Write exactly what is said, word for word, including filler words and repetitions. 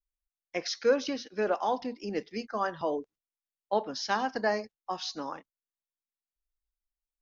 Ekskurzjes wurde altyd yn it wykein holden, op in saterdei of snein.